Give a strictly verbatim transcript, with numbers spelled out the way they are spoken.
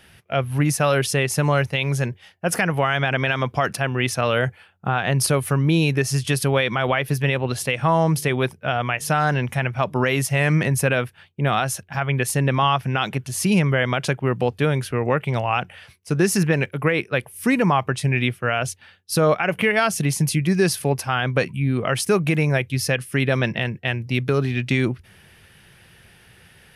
of resellers say similar things. And that's kind of where I'm at. I mean, I'm a part-time reseller. Uh, and so for me, this is just a way my wife has been able to stay home, stay with uh, my son and kind of help raise him instead of, you know, us having to send him off and not get to see him very much like we were both doing because we were working a lot. So this has been a great like freedom opportunity for us. So out of curiosity, since you do this full time, but you are still getting, like you said, freedom and and and the ability to do